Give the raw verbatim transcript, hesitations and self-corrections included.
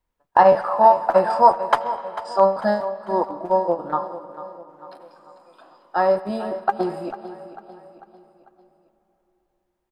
I hope, I hope, so can go, go now. I will, I will.